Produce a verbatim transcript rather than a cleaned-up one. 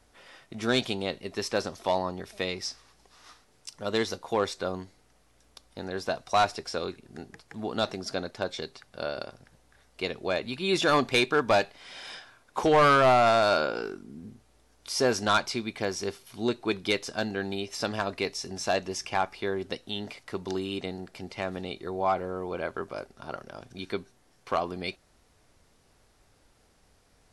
drinking it, it just doesn't fall on your face. Now there's the core stone, and there's that plastic, so nothing's going to touch it, uh, get it wet. You can use your own paper, but core uh, says not to, because if liquid gets underneath, somehow gets inside this cap here, the ink could bleed and contaminate your water or whatever. But I don't know, you could probably make